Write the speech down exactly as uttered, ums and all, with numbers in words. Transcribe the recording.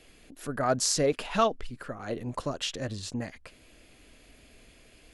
"For God's sake, help!" he cried, and clutched at his neck.